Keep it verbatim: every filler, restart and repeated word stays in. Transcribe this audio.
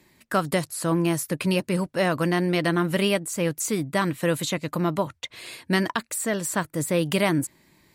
av dödsångest och knep ihop ögonen medan han vred sig åt sidan för att försöka komma bort. Men Axel satte sig i gräns.